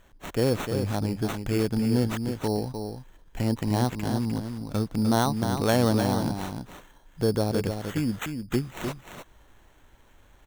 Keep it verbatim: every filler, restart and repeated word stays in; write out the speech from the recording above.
scarcely had he disappeared in the mist before, panting after him with open mouth and glaring eyes, there darted a huge beast.